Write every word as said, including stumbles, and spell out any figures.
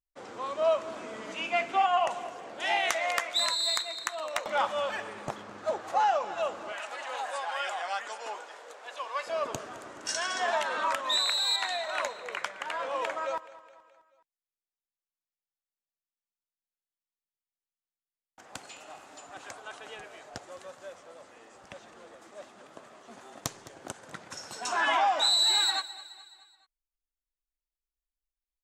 Sì, Checco! Eh, grande Checco! Oh, oh! Vai solo, vai solo! Lascia, lascia dietro il mio. Non a destra, no. Lascia dietro, lascia dietro.